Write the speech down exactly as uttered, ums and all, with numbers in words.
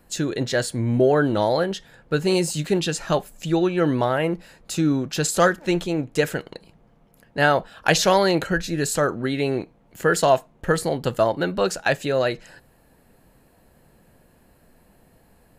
to ingest more knowledge, but the thing is, you can just help fuel your mind to just start thinking differently. Now, I strongly encourage you to start reading, first off, personal development books. I feel like